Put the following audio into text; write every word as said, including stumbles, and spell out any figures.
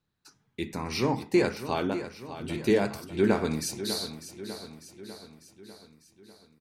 est un genre théâtral du théâtre de la Renaissance.